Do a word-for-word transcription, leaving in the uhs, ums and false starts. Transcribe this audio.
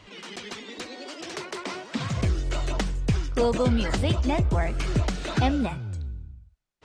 Global Music Network, Mnet.